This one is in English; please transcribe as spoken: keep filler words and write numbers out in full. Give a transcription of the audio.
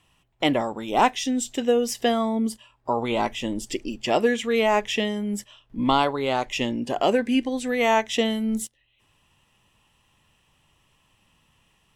And our reactions to those films, our reactions to each other's reactions, my reaction to other people's reactions,